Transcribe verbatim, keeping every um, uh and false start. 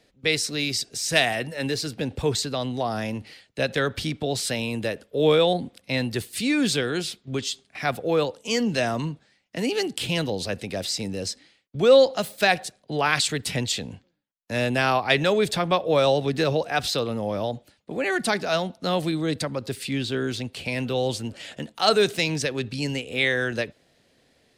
basically said, and this has been posted online, that there are people saying that oil and diffusers, which have oil in them, and even candles, I think I've seen this, will affect lash retention. And now I know we've talked about oil. We did a whole episode on oil, but we never talked, I don't know if we really talked about diffusers and candles and, and other things that would be in the air that